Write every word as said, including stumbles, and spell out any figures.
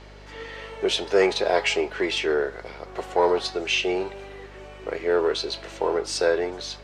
There's some things to actually increase your uh, performance of the machine. Right here where it says performance settings,